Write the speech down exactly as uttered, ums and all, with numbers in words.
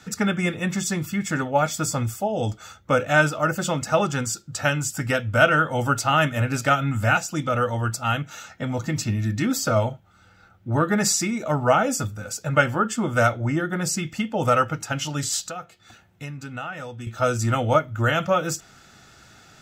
It's going to be an interesting future to watch this unfold, but as artificial intelligence tends to get better over time, and it has gotten vastly better over time and will continue to do so, we're going to see a rise of this. And by virtue of that, we are going to see people that are potentially stuck in denial because, you know what, grandpa is...